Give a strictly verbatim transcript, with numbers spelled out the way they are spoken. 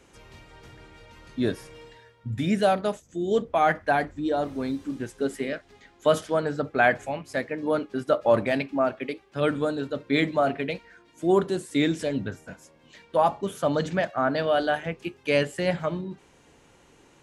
Yes, these are the four parts that we are going to discuss here. First one is the platform, second one is the organic marketing, third one is the paid marketing, fourth is sales and business. तो आपको समझ में आने वाला है कि कैसे हम